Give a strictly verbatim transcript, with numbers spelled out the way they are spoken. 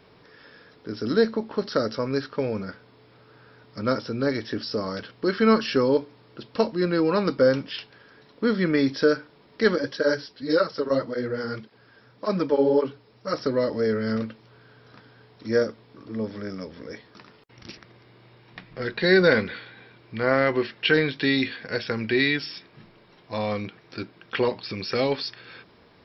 there's a little cutout on this corner, and that's the negative side. But if you're not sure, just pop your new one on the bench with your meter, give it a test. Yeah, that's the right way around. On the board, that's the right way around. Yep, lovely, lovely. Okay then, now we've changed the S M Ds on the clocks themselves.